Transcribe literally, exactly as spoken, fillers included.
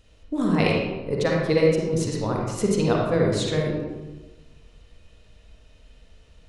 Why?" ejaculated Missus White, sitting up very straight.